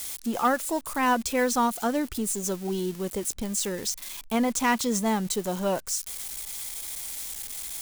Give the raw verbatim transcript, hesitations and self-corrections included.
The artful crab tears off other pieces of weed with its pincers and attaches them to the hooks.